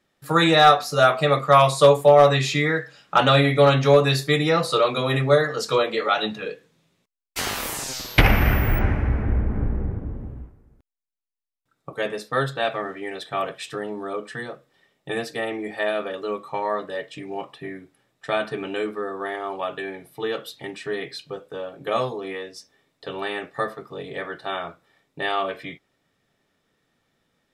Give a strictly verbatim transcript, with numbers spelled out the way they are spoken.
free apps that I've come across so far this year. I know you're going to enjoy this video, so don't go anywhere. Let's go ahead and get right into it. Okay, this first app I'm reviewing is called Extreme Road Trip. In this game you have a little car that you want to try to maneuver around while doing flips and tricks, but the goal is to land perfectly every time. Now if you